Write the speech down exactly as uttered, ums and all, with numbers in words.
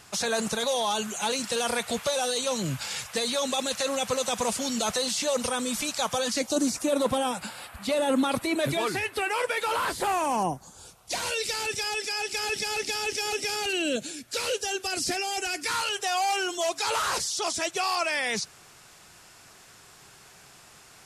Se la entregó al, al Inter, la recupera De Jong. De Jong va a meter una pelota profunda. Atención, ramifica para el sector izquierdo para Gerard Martín. Metió el, el centro, enorme golazo. ¡Gol, gol, gol, gol, gol, gol, gol, gol, gol! ¡Gol del Barcelona! ¡Gol de Olmo! ¡Golazo, señores!